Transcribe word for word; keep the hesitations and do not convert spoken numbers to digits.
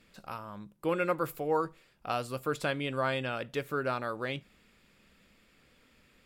Um, going to number four, uh, this is the first time me and Ryan uh, differed on our rank.